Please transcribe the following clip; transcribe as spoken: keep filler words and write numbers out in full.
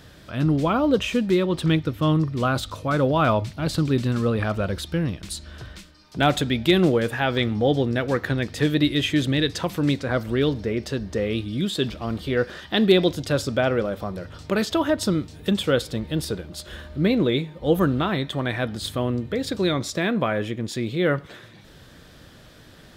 And while it should be able to make the phone last quite a while, I simply didn't really have that experience. Now, to begin with, having mobile network connectivity issues made it tough for me to have real day-to-day usage on here and be able to test the battery life on there. But I still had some interesting incidents. Mainly, overnight when I had this phone basically on standby, as you can see here,